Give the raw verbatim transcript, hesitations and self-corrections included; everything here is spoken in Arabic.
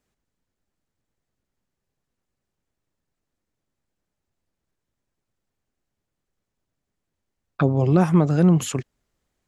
طب والله احمد غانم سلطان